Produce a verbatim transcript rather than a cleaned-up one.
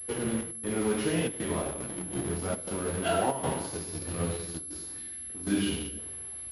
into the train, if you like, because that's where it belongs. This is Gnosis' position.